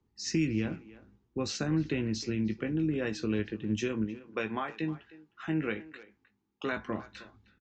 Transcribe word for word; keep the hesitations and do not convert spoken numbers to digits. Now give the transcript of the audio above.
Syria was simultaneously independently isolated in Germany by Martin Heinrich Klaproth.